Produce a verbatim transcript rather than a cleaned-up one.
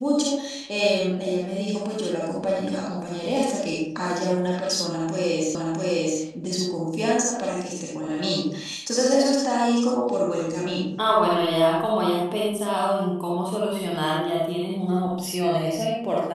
mucho. Eh, ella me dijo, pues yo la acompañaré, la acompañaré hasta que haya una persona pues, pues de su confianza para que esté con la niña. Entonces eso está ahí como por buen camino. Ah, bueno, ya como ya has pensado en cómo solucionar, ya tienes unas opciones, eso es importante.